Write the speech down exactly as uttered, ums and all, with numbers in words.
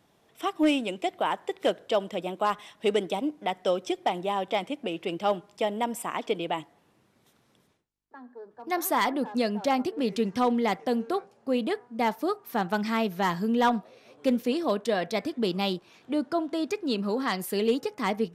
Phát huy những kết quả tích cực trong thời gian qua, huyện Bình Chánh đã tổ chức bàn giao trang thiết bị truyền thông cho năm xã trên địa bàn. Năm xã được nhận trang thiết bị truyền thông là Tân Túc, Quy Đức, Đa Phước, Phạm Văn Hai và Hưng Long. Kinh phí hỗ trợ trang thiết bị này được Công ty trách nhiệm hữu hạn xử lý chất thải Việt